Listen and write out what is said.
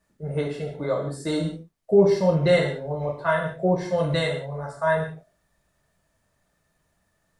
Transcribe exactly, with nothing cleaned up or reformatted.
in Haitian Creole. You say cochon den one more time, cochon den, you understand?